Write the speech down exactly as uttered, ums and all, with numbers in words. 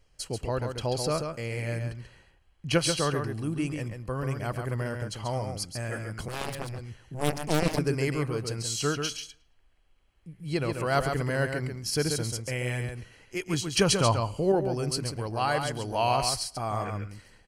part of Tulsa, and just started looting and burning African Americans' homes, and Klansmen went into the neighborhoods and searched, you know, for African American citizens, and it was just a horrible incident where lives were lost. Um,